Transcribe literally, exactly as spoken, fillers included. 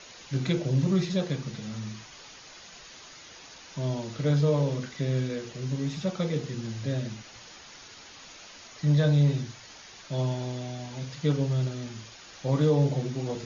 늦게 공부를 시작했거든. 어, 그래서 이렇게 공부를 시작하게 됐는데, 굉장히, 어, 어떻게 보면은 어려운 공부거든.